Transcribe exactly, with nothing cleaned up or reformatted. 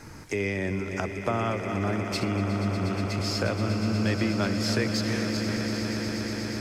In about nineteen ninety-seven, maybe ninety-six,